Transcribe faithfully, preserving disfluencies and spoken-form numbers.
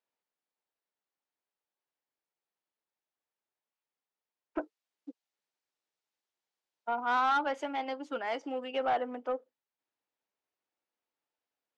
हाँ, वैसे मैंने भी सुना है इस मूवी के बारे में तो।